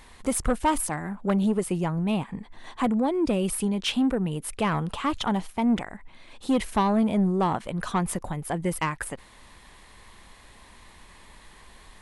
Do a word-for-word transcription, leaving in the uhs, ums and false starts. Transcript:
This professor, when he was a young man, had one day seen a chambermaid's gown catch on a fender. He had fallen in love in consequence of this accident.